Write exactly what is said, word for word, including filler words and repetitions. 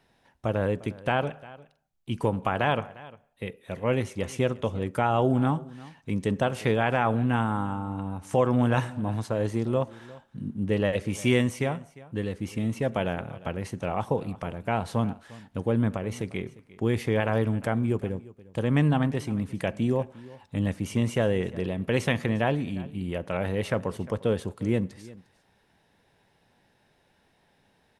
para detectar y comparar eh, errores y aciertos de cada uno e intentar llegar a una fórmula, vamos a decirlo, de la eficiencia, de la eficiencia para, para ese trabajo y para cada zona, lo cual me parece que puede llegar a haber un cambio, pero tremendamente significativo en la eficiencia de, de la empresa en general y, y a través de ella, por supuesto, de sus clientes.